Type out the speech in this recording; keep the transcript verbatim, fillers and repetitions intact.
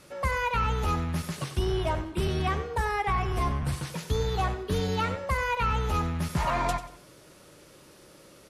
merayap, diam-diam merayap, diam-diam merayap.